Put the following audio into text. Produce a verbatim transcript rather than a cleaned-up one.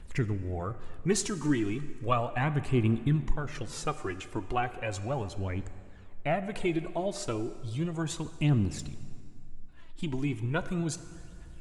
After the war, Mister Greeley, while advocating impartial suffrage for black as well as white, advocated also universal amnesty. He believed nothing was